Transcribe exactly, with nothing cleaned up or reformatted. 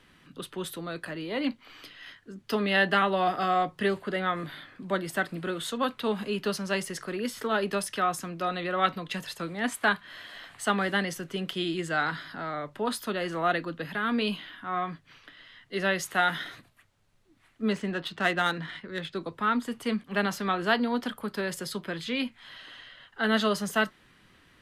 uspustu u mojoj karijeri. To mi je dalo uh, priliku da imam bolji startni broj u subotu i to sam zaista iskoristila i doskijala sam do nevjerovatnog četvrtog mjesta. Samo jedanaest stotinki iza uh, postolja, iza Lare Good Behrami. Uh, I zaista mislim da ću taj dan još dugo pamtiti. Danas smo imali zadnju utrku, to jeste Super G. Nažalost sam start